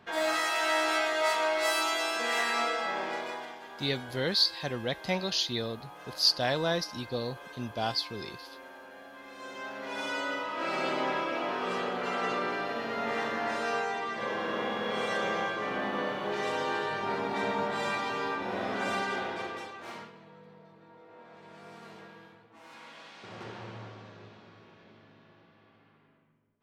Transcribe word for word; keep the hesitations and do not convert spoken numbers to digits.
The obverse had a rectangle shield with stylized eagle in bas-relief.